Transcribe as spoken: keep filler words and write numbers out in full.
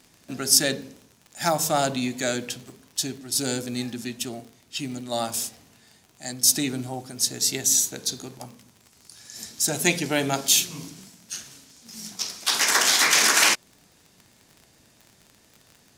But said, how far do you go to, to preserve an individual human life? And Stephen Hawking says, yes, that's a good one. So thank you very much.